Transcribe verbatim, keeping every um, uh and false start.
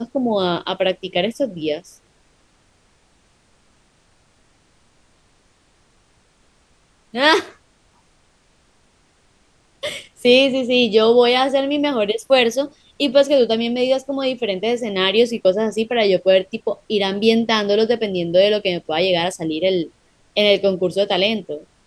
como a, a practicar estos días? Ah, sí, sí, sí, yo voy a hacer mi mejor esfuerzo y pues que tú también me digas como diferentes escenarios y cosas así para yo poder tipo ir ambientándolos dependiendo de lo que me pueda llegar a salir el, en el concurso de talento.